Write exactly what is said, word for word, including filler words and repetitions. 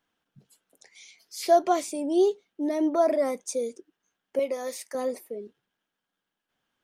Sopes i vi no emborratxen, però escalfen.